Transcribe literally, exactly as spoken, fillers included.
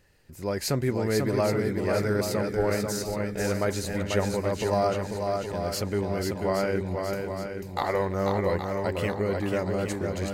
Like some people like may some be louder than the other at some points, and it might just be jumbled up a lot. Like some people may be quiet. I don't know. Like I can't really do that much. But just